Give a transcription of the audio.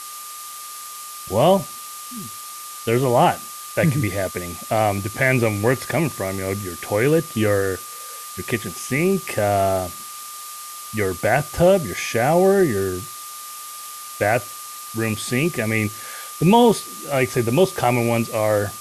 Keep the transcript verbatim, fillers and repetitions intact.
Well, there's a lot that could be happening. Um, depends on where it's coming from. You know, your toilet, your your kitchen sink, uh, your bathtub, your shower, your bathroom sink. I mean, the most, like I say, the most common ones are